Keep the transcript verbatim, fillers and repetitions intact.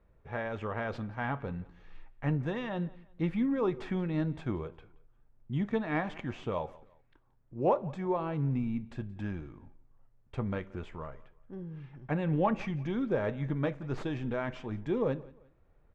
has or hasn't happened. And then, if you really tune into it, you can ask yourself, what do I need to do to make this right? Mm-hmm. And then once you do that, you can make the decision to actually do it.